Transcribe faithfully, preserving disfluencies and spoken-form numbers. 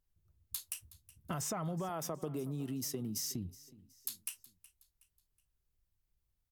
asaa mụbaa asatọ ga-enye iri ise na isii